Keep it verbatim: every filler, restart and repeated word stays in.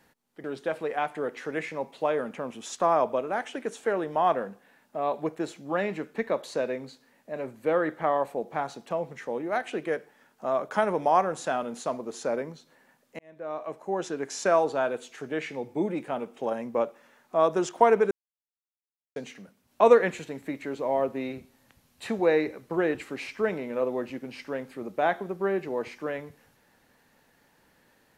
figure is definitely after a traditional player in terms of style, but it actually gets fairly modern. Uh, with this range of pickup settings and a very powerful passive tone control, you actually get uh, kind of a modern sound in some of the settings. And uh, of course it excels at its traditional booty kind of playing, but uh, there's quite a bit of instrument. Other interesting features are the two-way bridge for stringing. In other words, you can string through the back of the bridge or string